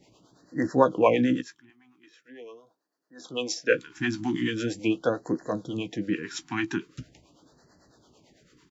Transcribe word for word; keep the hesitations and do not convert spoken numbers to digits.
If what Wiley is claiming is real, this means that Facebook users' data could continue to be exploited.